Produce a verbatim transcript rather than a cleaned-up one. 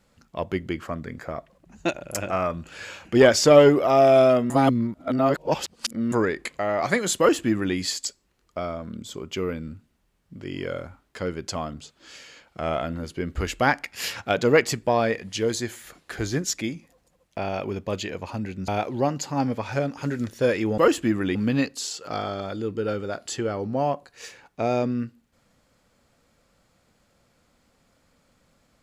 our big, big funding cut. um, but yeah, so um, um, no, Maverick, uh, I think it was supposed to be released um, sort of during the uh, COVID times, uh, and has been pushed back. Uh, directed by Joseph Kosinski, uh, with a budget of one hundred, uh, runtime of one hundred thirty-one. Supposed to be released minutes, uh, a little bit over that two-hour mark. Um,